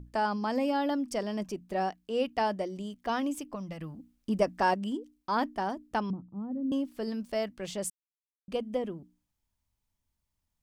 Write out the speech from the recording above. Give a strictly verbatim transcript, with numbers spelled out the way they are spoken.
ತ ಮಲಯಾಳಂ ಚಲನಚಿತ್ರ ಏಟಾದಲ್ಲಿ ಕಾಣಿಸಿಕೊಂಡರು, ಇದಕ್ಕಾಗಿ ಆತ ತಮ್ಮ ಆರನೇ ಫಿಲ್ಮ್‌ಫೇರ್ ಪ್ರಶಸ್ತಿ ಗೆದ್ದರು.